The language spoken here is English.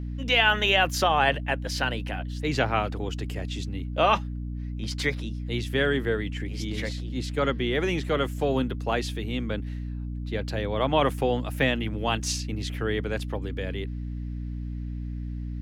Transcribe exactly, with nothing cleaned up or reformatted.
down the outside at the sunny coast. He's a hard horse to catch, isn't he? Oh, he's tricky. He's very, very tricky. He's, he's tricky. He's got to be, everything's got to fall into place for him. And gee, I'll tell you what, I might have fallen, I found him once in his career, but that's probably about it.